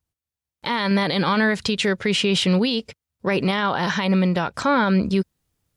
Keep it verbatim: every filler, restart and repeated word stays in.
And that in honor of Teacher Appreciation Week, right now at Heinemann dot com, you